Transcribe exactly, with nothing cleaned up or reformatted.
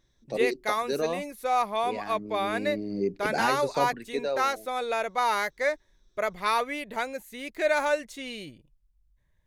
जे طريقة تحضيرها काउंसलिंगसँ हम अपन يعني بتبقى तनाव عايزة आ صبر كده و... चिंतासँ लड़बाक प्रभावी ढंग सीख रहल छी।